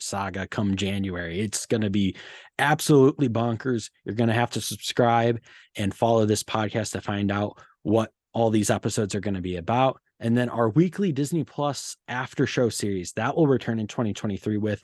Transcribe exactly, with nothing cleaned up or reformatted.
saga come January. It's going to be absolutely bonkers. You're going to have to subscribe and follow this podcast to find out what all these episodes are going to be about. And then our weekly Disney Plus after show series that will return in twenty twenty-three with